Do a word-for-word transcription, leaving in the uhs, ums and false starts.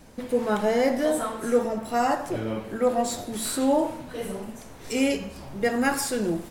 Pomarède, Laurent Prat, Laurence Rousseau Présente. Et Bernard Senot.